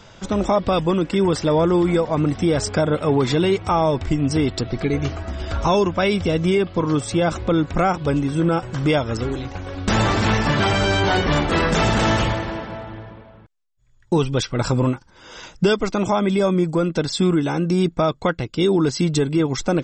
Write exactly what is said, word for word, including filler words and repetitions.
پښتونخوا په بنو کې وسلوالو یو امنیتي عسکر وژلی او پنځه ټپي کړي دي او اروپایي اتحادیې پر روسیا خپل پراخ بندیزونه بیا غځولي. اوس بشپړه خبرونه. د پښتونخوا ملي او میګوند تر سیوري لاندې په کوټه کې ولسی جرګې غوښتنه